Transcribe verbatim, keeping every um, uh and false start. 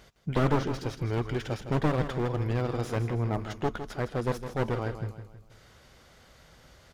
Dadurch ist es möglich, dass Moderatoren mehrere Sendungen am Stück zeitversetzt vorbereiten.